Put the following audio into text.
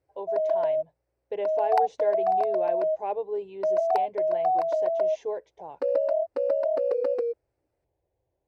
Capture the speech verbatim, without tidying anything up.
over time. But if I were starting new, I would probably use a standard language such as short talk.